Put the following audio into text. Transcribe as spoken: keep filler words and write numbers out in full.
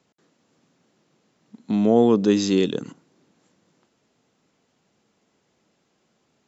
молодо зелен